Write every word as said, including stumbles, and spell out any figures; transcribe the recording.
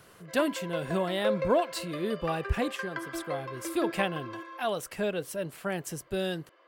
Don't You Know Who I Am, brought to you by Patreon subscribers Phil Cannon, Alice Curtis and Francis Byrne.